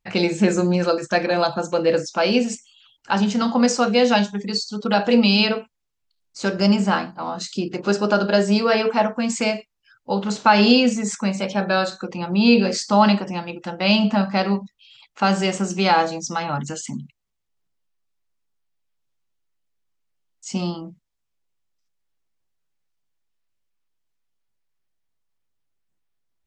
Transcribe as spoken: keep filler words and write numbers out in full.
aqueles resuminhos lá do Instagram, lá com as bandeiras dos países, a gente não começou a viajar, a gente preferiu se estruturar primeiro, se organizar. Então, acho que depois de voltar do Brasil, aí eu quero conhecer outros países, conhecer aqui a Bélgica, que eu tenho amigo, a Estônia, que eu tenho amigo também, então eu quero fazer essas viagens maiores, assim. Sim,